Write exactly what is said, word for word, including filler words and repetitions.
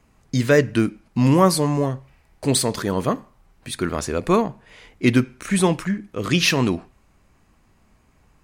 il va être de moins en moins concentré en vin, puisque le vin s'évapore, et de plus en plus riche en eau.